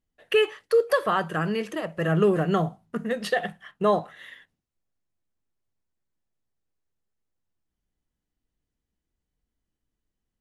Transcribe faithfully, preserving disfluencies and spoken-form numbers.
Che tutto fa tranne il trapper, allora no. Cioè, no.